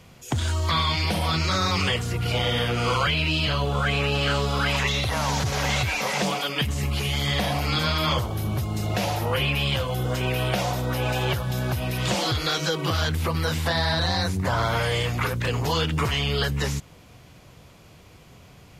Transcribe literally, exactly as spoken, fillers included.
I'm on the Mexican radio, radio, radio. I'm on the Mexican uh, radio, radio, radio. Pull another bud from the fat ass dime, gripping wood grain, let this